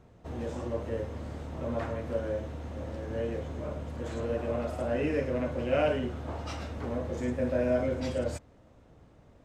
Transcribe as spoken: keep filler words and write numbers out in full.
Y eso es lo que lo más bonito de, de, de ellos. Bueno, estoy seguro de que van a estar ahí, de que van a apoyar y, y bueno, pues yo intentaré darles muchas